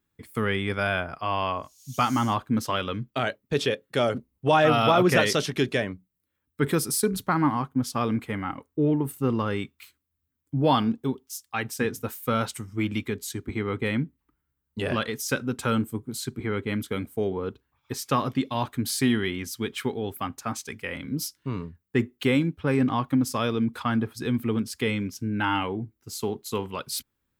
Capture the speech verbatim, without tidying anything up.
three there are Batman Arkham Asylum. All right, pitch it. Go. Why uh, Why was okay. that such a good game? Because as soon as Batman Arkham Asylum came out, all of the, like... One, it's, I'd say it's the first really good superhero game. Yeah. Like, it set the tone for superhero games going forward. It started the Arkham series, which were all fantastic games. Hmm. The gameplay in Arkham Asylum kind of has influenced games now, the sorts of, like,